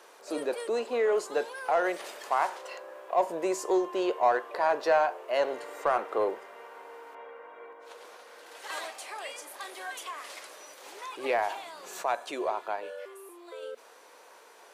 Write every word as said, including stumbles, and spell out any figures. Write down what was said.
So the two heroes that aren't fat of this ulti are Kaja and Franco. Our turret is under attack. Yeah, fat you, Akai.